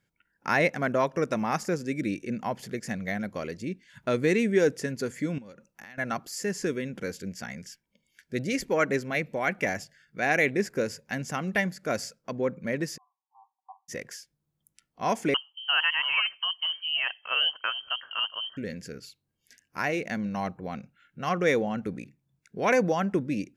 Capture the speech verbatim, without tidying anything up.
I am a doctor with a master's degree in obstetrics and gynecology, a very weird sense of humor, and an obsessive interest in science. The G-Spot is my podcast where I discuss and sometimes cuss about medicine and sex. Of late, influencers. I am not one, nor do I want to be. What I want to be